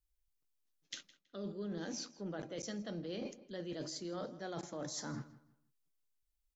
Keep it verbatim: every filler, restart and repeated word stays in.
Algunes comparteixen també la direcció de la força.